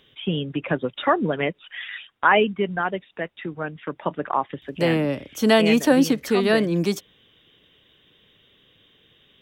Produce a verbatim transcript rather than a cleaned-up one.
because of term limits, I did not expect to run for public office again. 네, 지난 이천십칠 년 임기